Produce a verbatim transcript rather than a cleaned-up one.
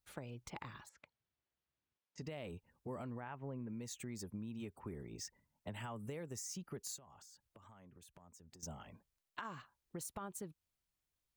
afraid to ask. Today, we're unraveling the mysteries of media queries and how they're the secret sauce behind responsive design. Ah, responsive